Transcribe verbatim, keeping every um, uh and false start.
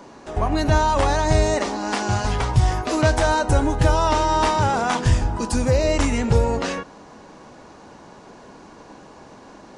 Wamwenda warahera uratatamuka utubera irembo